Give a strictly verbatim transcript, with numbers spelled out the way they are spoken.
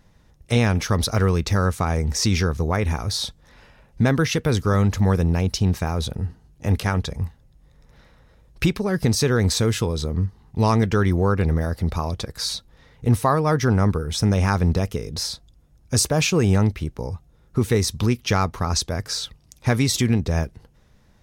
and Trump's utterly terrifying seizure of the White House, membership has grown to more than nineteen thousand, and counting. People are considering socialism, long a dirty word in American politics, in far larger numbers than they have in decades, especially young people who face bleak job prospects, heavy student debt,